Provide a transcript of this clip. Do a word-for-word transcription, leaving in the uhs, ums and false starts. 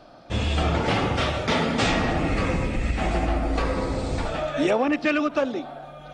ఎవని తెలుగు తల్లి